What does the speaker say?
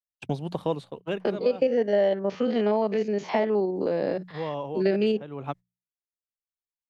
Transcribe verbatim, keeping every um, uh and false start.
مش مضبوطة خالص خ غير كده طب إيه بقى كده؟ ده المفروض إن هو business حلو و هو هو business وجميل. حلو الحمد